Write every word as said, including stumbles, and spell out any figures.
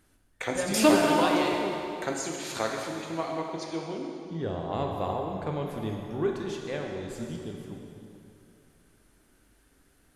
Kannst du die Frage noch mal kannst du die Frage für mich noch mal einmal kurz wiederholen? Ja, warum kann man für den British Airways Linienflug